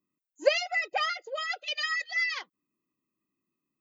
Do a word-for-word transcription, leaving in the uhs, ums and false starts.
Zebra cats walking on left.